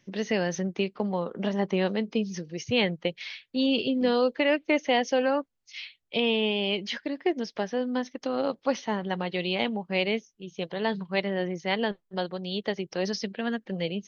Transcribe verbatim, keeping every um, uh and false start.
siempre se va a sentir como relativamente insuficiente. Y, y no creo que sea solo, eh, yo creo que nos pasa más que todo, pues a la mayoría de mujeres y siempre las mujeres, así sean las más bonitas y todo eso, siempre van a tener